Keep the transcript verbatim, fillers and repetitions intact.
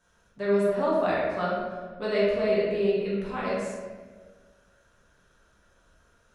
There was the Hellfire Club, where they played at being impious.